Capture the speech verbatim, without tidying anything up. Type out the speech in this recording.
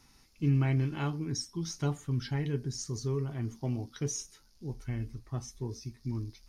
In meinen Augen ist Gustav vom Scheitel bis zur Sohle ein frommer Christ, urteilte Pastor Sigmund.